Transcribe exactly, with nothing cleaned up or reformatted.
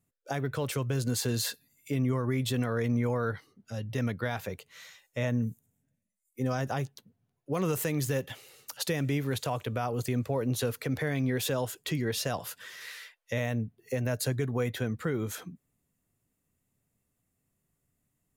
agricultural businesses in your region or in your uh, demographic. And, you know, I, I one of the things that Stan Beaver has talked about was the importance of comparing yourself to yourself. And and that's a good way to improve.